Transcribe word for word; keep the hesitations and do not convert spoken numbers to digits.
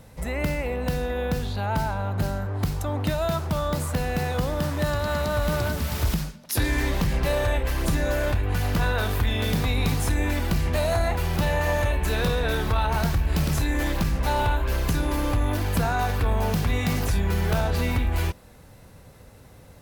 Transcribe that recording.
Dès le jardin, ton cœur pensait au mien. Tu es Dieu infini, tu es près de moi. Tu as tout accompli, tu agis.